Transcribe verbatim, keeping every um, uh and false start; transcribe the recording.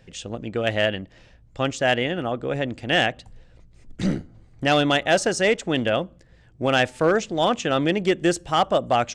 So let me go ahead and punch that in, and I'll go ahead and connect. Now in my S S H window, when I first launch it, I'm going to get this pop-up box